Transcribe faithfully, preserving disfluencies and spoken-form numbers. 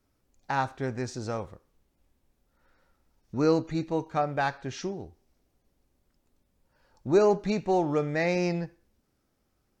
after this is over? Will people come back to shul? Will people remain